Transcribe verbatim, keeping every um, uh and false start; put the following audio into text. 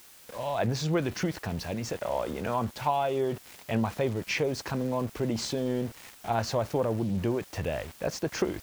oh, and this is where the truth comes out. And he said, oh, you know, I'm tired and my favorite show's coming on pretty soon, uh, so I thought I wouldn't do it today. That's the truth.